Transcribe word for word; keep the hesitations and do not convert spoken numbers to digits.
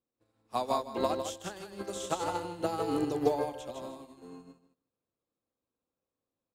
How our blood stained the sand and the water.